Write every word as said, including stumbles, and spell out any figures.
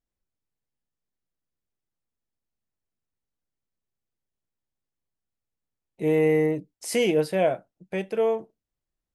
Eh, sí, o sea, Petro.